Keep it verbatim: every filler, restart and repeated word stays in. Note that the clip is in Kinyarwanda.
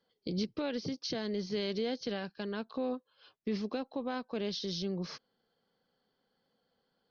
Igipolisi ca Nigeria kirahakana ivyo bivugwa ko bakoresheje inguvu.